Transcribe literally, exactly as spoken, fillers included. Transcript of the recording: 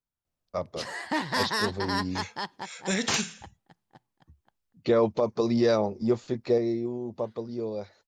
Ah, pá, acho que houve aí. Que é o Papa Leão. E eu fiquei o Papa Leoa.